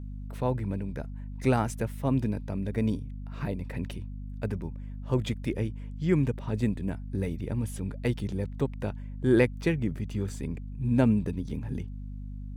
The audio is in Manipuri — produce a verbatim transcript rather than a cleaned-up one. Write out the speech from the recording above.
ꯐꯥꯎꯒꯤ ꯃꯅꯨꯡꯗ ꯀ꯭ꯂꯥꯁꯇ ꯐꯝꯗꯨꯅ ꯇꯝꯂꯒꯅꯤ ꯍꯥꯏꯅ ꯈꯟꯈꯤ, ꯑꯗꯨꯕꯨ ꯍꯧꯖꯤꯛꯇꯤ ꯑꯩ ꯌꯨꯝꯗ ꯐꯥꯖꯤꯟꯗꯨꯅ ꯂꯩꯔꯤ ꯑꯃꯁꯨꯡ ꯑꯩꯒꯤ ꯂꯦꯞꯇꯣꯞꯇ ꯂꯦꯛꯆꯔꯒꯤ ꯚꯤꯗꯤꯑꯣꯁꯤꯡ ꯅꯝꯗꯅ ꯌꯦꯡꯍꯜꯂꯤ꯫